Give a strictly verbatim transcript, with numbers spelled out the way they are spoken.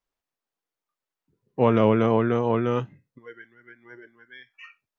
Hola, hola, hola, hola. Nueve, nueve, nueve, nueve.